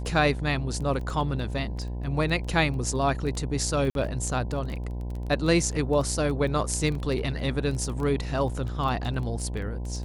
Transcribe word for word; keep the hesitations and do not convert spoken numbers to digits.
caveman was not a common event, and when it came was likely to be sober and sardonic. At least it was so when not simply an evidence of rude health and high animal spirits.